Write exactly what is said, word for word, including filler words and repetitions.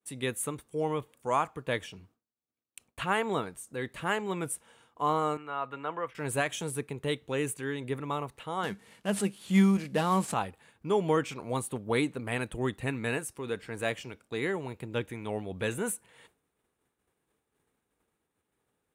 to get some form of fraud protection. Time limits. There are time limits on uh, the number of transactions that can take place during a given amount of time. That's a huge downside. No merchant wants to wait the mandatory ten minutes for their transaction to clear when conducting normal business.